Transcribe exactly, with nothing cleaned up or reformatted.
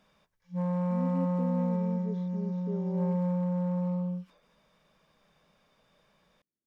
Или ты не видишь ничего?